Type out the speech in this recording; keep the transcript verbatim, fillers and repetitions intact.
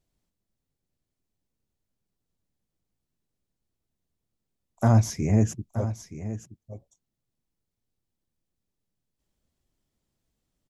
Así es, exacto. Así es. Exacto.